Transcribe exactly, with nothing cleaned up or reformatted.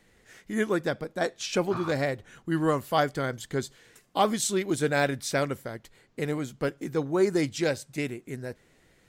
He didn't like that, but that shovel to the head, we were on five times because obviously it was an added sound effect, and it was, but the way they just did it in that,